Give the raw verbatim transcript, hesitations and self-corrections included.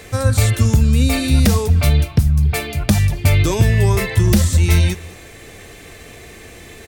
To me, oh, don't want to see you.